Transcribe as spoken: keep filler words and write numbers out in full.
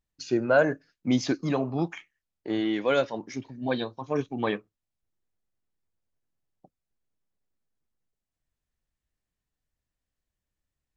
fait mal, mais il se heal en boucle. Et voilà, enfin, je le trouve moyen. Franchement, je le trouve moyen.